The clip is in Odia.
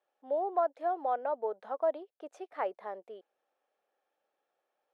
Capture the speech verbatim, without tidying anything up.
ମୁଁ ମଧ୍ୟ ମନବୋଧ କରି କିଛି ଖାଇଥାନ୍ତି।